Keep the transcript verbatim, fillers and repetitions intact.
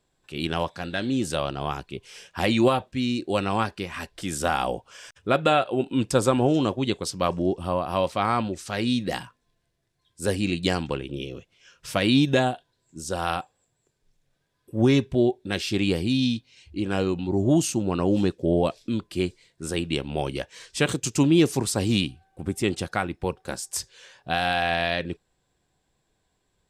inawakandamiza wanawake, haiwapi wanawake haki zao. Labda mtazamo huu unakuja kwa sababu hawafahamu faida za hili jambo lenyewe, faida za kuwepo na sheria hii inayomruhusu mwanaume kuoa mke zaidi ya mmoja. Sheikh, tutumie fursa hii kupitia Ncha Kali Podcast uh,